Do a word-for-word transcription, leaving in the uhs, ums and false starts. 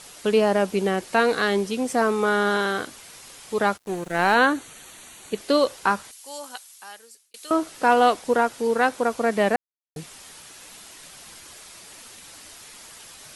pelihara binatang, anjing sama kura-kura, itu aku harus itu kalau kura-kura kura-kura darat